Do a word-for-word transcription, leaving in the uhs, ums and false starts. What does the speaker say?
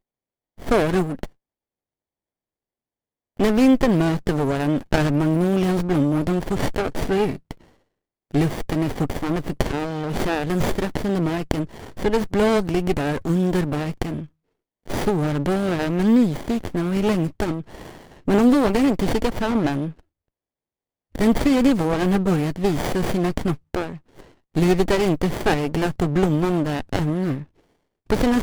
Förord. När vintern möter våren är magnolians blommor de första att slå ut. Luften är fortfarande för kall och kärlen sträcks under marken så dess blad ligger där under barken. Sårbara men nyfikna och i längtan, men de vågar inte kika fram än. Den tredje våren har börjat visa sina knoppar. Livet är inte färgglatt och blommande ännu. På sina